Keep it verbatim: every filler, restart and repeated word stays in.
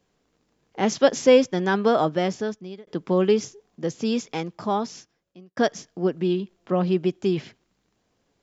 experts says the number of vessels needed to police the seas and costs incurred would be prohibitive